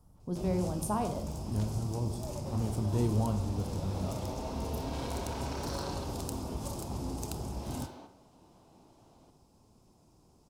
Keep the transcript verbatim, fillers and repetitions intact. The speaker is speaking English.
was very one-sided. Yeah, it was. I mean, from day one, he lifted me up.